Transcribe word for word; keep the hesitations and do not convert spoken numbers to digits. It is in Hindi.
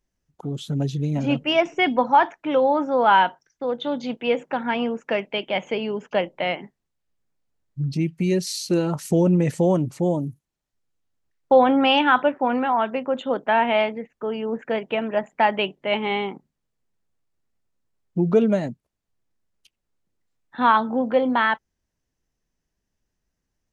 कुछ समझ नहीं आ रहा। जीपीएस से बहुत क्लोज हो आप। सोचो जीपीएस कहाँ यूज करते हैं, कैसे यूज करते हैं। जीपीएस फोन में, फोन फोन। फोन में, यहाँ पर फोन में और भी कुछ होता है जिसको यूज करके हम रास्ता देखते हैं। Google map. हाँ, गूगल मैप।